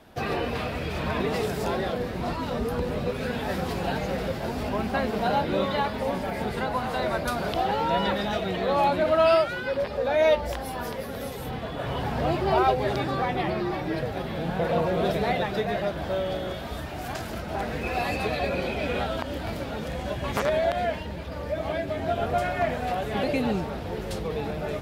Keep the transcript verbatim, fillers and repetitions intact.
कौन सा दूसरा कौन सा है बताओ ना। आगे बढ़ो बच्चे के साथ लेकिन